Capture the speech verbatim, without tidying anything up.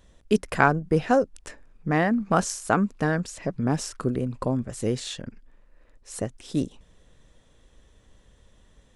It can't be helped. Men must sometimes have masculine conversation, said he.